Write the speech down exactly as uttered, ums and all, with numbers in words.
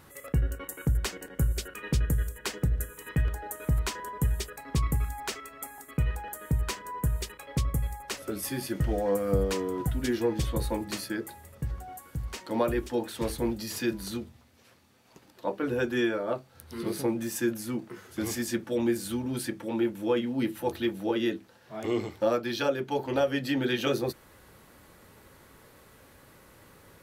Celle-ci c'est pour euh, tous les gens du soixante-dix-sept. Comme à l'époque, soixante-dix-sept Zou. Tu te rappelles Hadé, hein? soixante-dix-sept Zou. Celle-ci c'est pour mes Zoulous, c'est pour mes voyous, il faut que les voyelles. Ouais. Hein, déjà à l'époque on avait dit, mais les gens ils ont...